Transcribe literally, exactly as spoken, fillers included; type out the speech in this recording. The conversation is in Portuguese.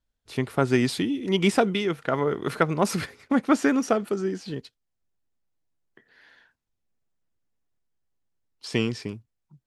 Tinha que fazer isso e ninguém sabia. Eu ficava, eu ficava, nossa, como é que você não sabe fazer isso, gente? Sim, sim.